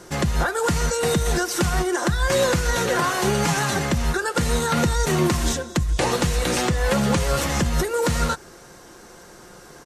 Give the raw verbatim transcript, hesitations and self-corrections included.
I'm the way the eagles flying higher and higher. Gonna be a man in motion. All the need is pair of wheels.